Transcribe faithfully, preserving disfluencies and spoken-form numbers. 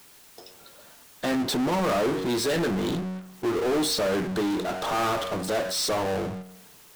And tomorrow his enemy would also be a part of that soul.